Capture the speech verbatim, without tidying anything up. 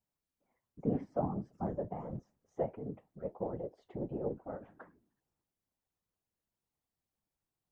These songs are the band's second recorded studio work.